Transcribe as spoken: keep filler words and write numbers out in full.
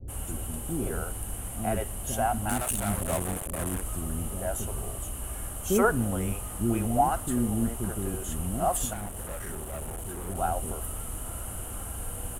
hear, and it that maps out double every three decibels. Certainly, we want to reproduce enough sound pressure level to allow for